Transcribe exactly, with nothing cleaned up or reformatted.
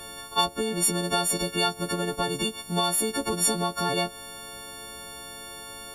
අපේ විසිවන දවසට ක්‍රියාත්මක වන පරිදි මාසයක පොදු සමාකාරයක්